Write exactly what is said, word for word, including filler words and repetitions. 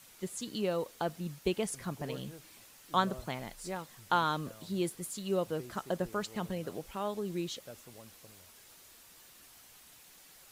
the C E O of the biggest company on the planet. Yeah. Um, he is the C E O of the, co- of the first company that will probably reach